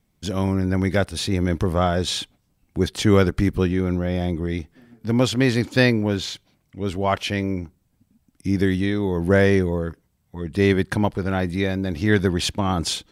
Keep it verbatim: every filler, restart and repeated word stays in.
his own, and then we got to see him improvise with two other people, you and Ray Angry. The most amazing thing was was watching either you or Ray or or David come up with an idea and then hear the response